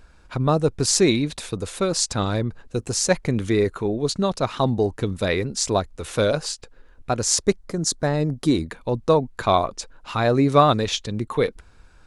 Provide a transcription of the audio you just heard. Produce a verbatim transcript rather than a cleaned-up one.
Her mother perceived for the first time that the second vehicle was not a humble conveyance like the first, but a spick-and-span gig or dog-cart, highly varnished and equipped.